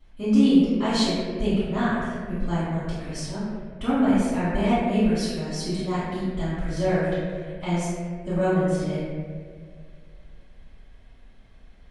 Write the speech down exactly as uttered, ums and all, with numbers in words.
Indeed, I should think not, replied Monte Cristo. Dormice are bad neighbors for us who do not eat them preserved, as the Romans did.